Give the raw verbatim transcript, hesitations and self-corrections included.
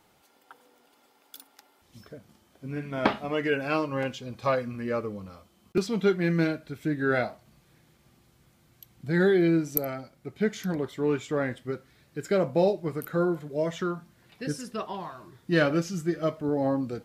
Okay. And then uh, I'm going to get an Allen wrench and tighten the other one up. This one took me a minute to figure out. There is, uh, the picture looks really strange, but it's got a bolt with a curved washer. This it's, is the arm. Yeah, this is the upper arm, the